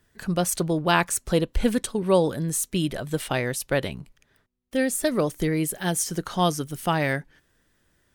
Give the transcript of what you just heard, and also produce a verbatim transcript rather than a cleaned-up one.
combustible wax played a pivotal role in the speed of the fire spreading. There are several theories as to the cause of the fire.